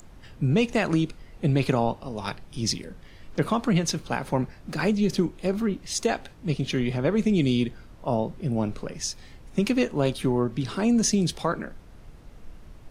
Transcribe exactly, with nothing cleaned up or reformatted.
Make that leap and make it all a lot easier. Their comprehensive platform guides you through every step, making sure you have everything you need all in one place. Think of it like your behind-the-scenes partner.